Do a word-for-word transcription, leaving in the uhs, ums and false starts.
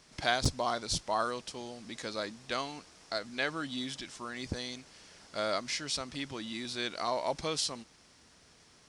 pass by the spiral tool because I don't, I've never used it for anything. Uh, I'm sure some people use it. I'll, I'll post some